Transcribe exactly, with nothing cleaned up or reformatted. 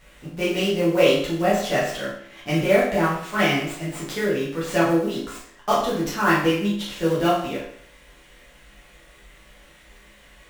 They made their way to Westchester and there found friends and security for several weeks, up to the time they reached Philadelphia.